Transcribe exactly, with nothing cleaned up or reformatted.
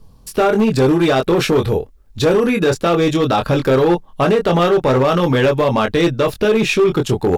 વિસ્તારની જરૂરિયાતો શોધો. જરૂરી દસ્તાવેજો દાખલ કરો અને તમારો પરવાનો મેળવવા માટે દફતરી શુલ્ક ચૂકવો.